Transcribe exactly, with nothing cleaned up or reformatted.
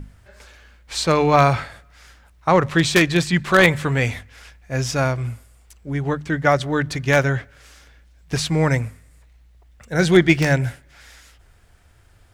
So uh, I would appreciate just you praying for me as um, we work through God's Word together this morning. And as we begin,